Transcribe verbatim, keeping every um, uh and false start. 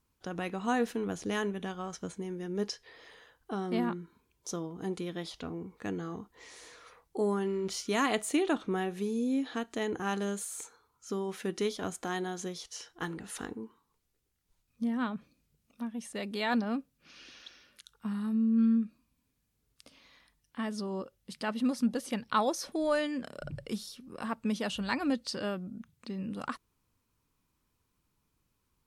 dabei geholfen? Was lernen wir daraus? Was nehmen wir mit? Ähm, ja. So in die Richtung, genau. Und ja, erzähl doch mal, wie hat denn alles so für dich aus deiner Sicht angefangen? Ja, mache ich sehr gerne. Ähm, also ich glaube, ich muss ein bisschen ausholen. Ich habe mich ja schon lange mit äh, den so